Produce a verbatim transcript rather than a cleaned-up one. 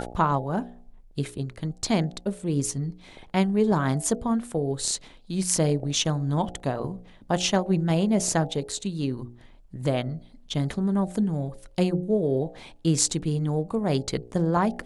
power, if in contempt of reason and reliance upon force you say we shall not go, but shall remain as subjects to you, then, gentlemen of the North, a war is to be inaugurated the like